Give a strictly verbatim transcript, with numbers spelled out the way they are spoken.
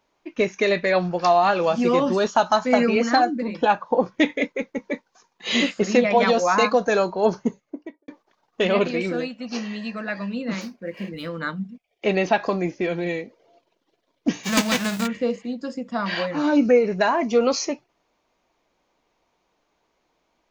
que es que le pega un bocado a algo, así que tú Dios, esa pasta pero un tiesa, tú te hambre. la comes. Y Ese fría y pollo agua. seco te lo comes. Es Mira que yo horrible. soy tiquismiqui con la comida, ¿eh? Pero es que tenía un hambre. En esas condiciones. Los, buen- los dulcecitos sí estaban buenos. Ay, verdad, yo no sé